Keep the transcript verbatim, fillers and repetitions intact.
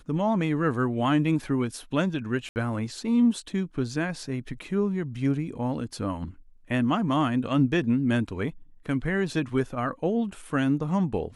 The Maumee River, winding through its splendid rich valley, seems to possess a peculiar beauty all its own, and my mind, unbidden mentally, compares it with our old friend the Humboldt,